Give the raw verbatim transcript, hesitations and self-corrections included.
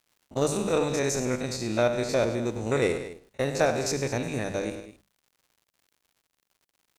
महसूल कर्मचारी संघटनेचे जिल्हाध्यक्ष अरविंद घोंगडे यांच्या अध्यक्षतेखाली घेण्यात आली.